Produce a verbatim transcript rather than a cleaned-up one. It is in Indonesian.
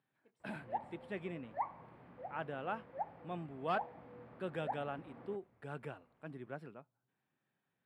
Jadi tipsnya gini nih, adalah membuat kegagalan itu gagal, kan jadi berhasil toh.